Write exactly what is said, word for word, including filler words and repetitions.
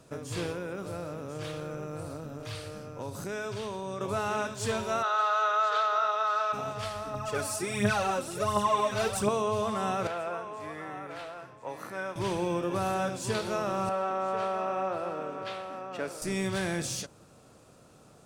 آخه غربت چقدر کسی از داغ تو نرنجید. آخه غربت چقدر کسی مش